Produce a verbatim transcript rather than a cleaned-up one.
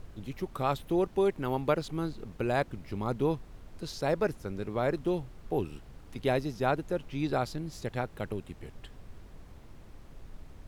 یہِ چھُ خاص طور پٲٹھۍ نومبرَس منٛز بلیک جمعہ دۄہ تہٕ سائبر ژٔنٛدٕروارِ دۄہ پوٚز تِکیازِ زیادٕ تر چیز آسن سٮ۪ٹھاہ کٹوتی پٮ۪ٹھ۔